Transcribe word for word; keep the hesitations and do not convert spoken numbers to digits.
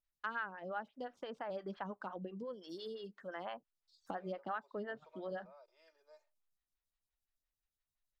Ah, eu acho que deve ser isso aí, deixar o carro bem bonito, né? Fazer aquela coisa toda. Programar ele, né?